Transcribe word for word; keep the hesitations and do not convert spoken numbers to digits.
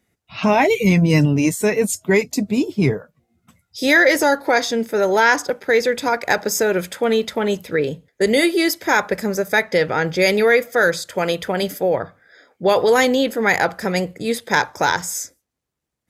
Hi, Amy and Lisa. It's great to be here. Here is our question for the last Appraiser Talk episode of twenty twenty-three. The new use P A P becomes effective on January first, twenty twenty-four. What will I need for my upcoming use P A P class?